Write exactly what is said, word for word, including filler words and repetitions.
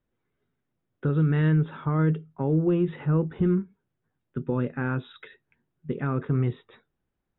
“Does a man's heart always help him?” the boy asked the alchemist.